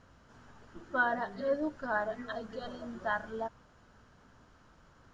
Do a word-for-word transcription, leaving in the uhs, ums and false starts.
Para educar hay que alentar la